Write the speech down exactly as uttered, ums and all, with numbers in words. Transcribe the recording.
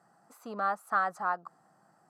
सीमा साझा